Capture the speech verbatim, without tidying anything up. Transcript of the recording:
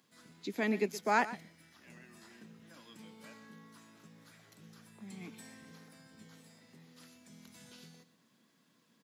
Did you find a good spot?